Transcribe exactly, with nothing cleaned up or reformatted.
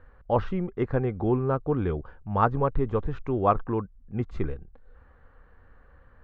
অসীম এখানে গোল না করলেও মাঝমাঠে যথেষ্ট ওয়ার্কলোড নিচ্ছিলেন।